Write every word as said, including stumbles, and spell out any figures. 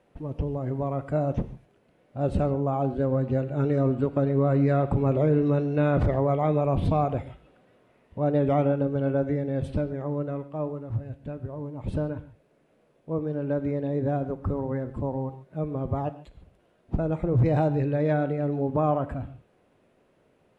ورحمة الله وبركاته. أسأل الله عز وجل أن يرزقني وإياكم العلم النافع والعمل الصالح، وأن يجعلنا من الذين يستمعون القول فيتبعون أحسنه، ومن الذين إذا ذكروا يذكرون. أما بعد، فنحن في هذه الليالي المباركة